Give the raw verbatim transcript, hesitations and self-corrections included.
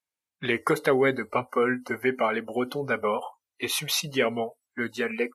Les Costaouët de Paimpol devaient parler breton d'abord, et subsidiairement le dialecte